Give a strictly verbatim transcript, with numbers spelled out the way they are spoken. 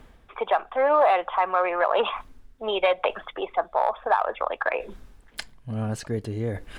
to jump through at a time where we really needed things to be simple. So that was really great. Well, that's great to hear.